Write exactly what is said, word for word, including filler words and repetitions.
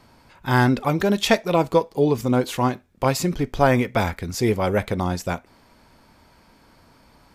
And I'm going to check that I've got all of the notes right by simply playing it back and see if I recognise that.